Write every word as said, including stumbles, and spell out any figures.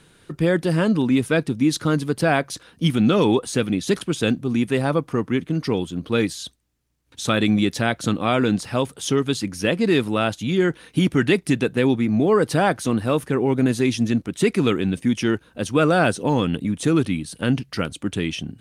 prepared to handle the effect of these kinds of attacks, even though seventy-six percent believe they have appropriate controls in place. Citing the attacks on Ireland's Health Service Executive last year, he predicted that there will be more attacks on healthcare organisations in particular in the future, as well as on utilities and transportation.